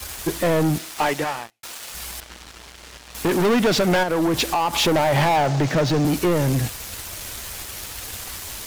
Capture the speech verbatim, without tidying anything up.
and I die. It really doesn't matter which option I have, because in the end,